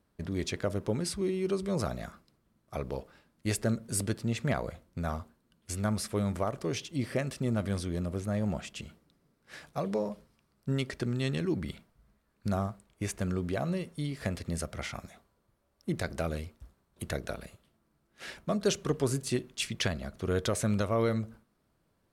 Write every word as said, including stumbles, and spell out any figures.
znajduję ciekawe pomysły i rozwiązania. Albo jestem zbyt nieśmiały na znam swoją wartość i chętnie nawiązuję nowe znajomości. Albo nikt mnie nie lubi na jestem lubiany i chętnie zapraszany. I tak dalej, i tak dalej. Mam też propozycje ćwiczenia, które czasem dawałem